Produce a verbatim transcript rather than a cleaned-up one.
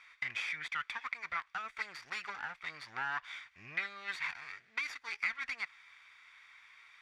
and Schuster, talking about all things legal, all things law, news, basically everything